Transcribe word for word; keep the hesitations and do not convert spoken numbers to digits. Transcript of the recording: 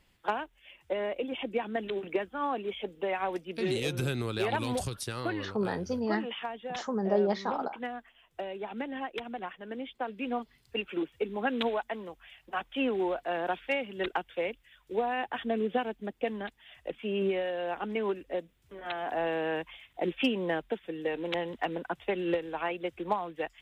اللي يحب يعمل له الغازون، اللي يحب يعاود اللي يدهن ولا يعمل اونتروتيان، كل حاجه ممكن يعملها يعملها احنا مانيش طالبينهم في الفلوس. المهم هو انه نعطيو رفاه للاطفال. واحنا الوزاره تمكنا في عملوا ألفين طفل من من اطفال العائلات المعوزه